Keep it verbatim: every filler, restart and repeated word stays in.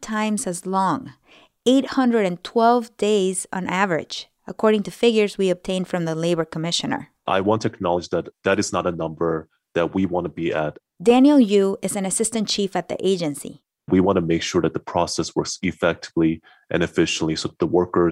times as long, eight hundred twelve days on average, according to figures we obtained from the Labor Commissioner. I want to acknowledge that that is not a number that we want to be at. Daniel Yu is an assistant chief at the agency. We want to make sure that the process works effectively and efficiently so that the workers